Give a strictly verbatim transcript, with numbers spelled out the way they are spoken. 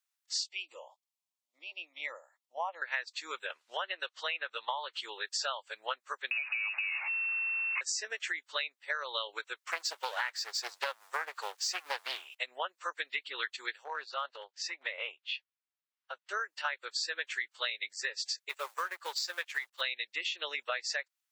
Spiegel. Meaning mirror. Water has two of them, one in the plane of the molecule itself and one perpendicular. A symmetry plane parallel with the principal axis is dubbed vertical, sigma v, and one perpendicular to it horizontal, sigma h. A third type of symmetry plane exists, if a vertical symmetry plane additionally bisects